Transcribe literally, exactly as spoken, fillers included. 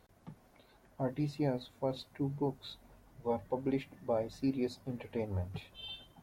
Artesia's first two books were published by Sirius Entertainment.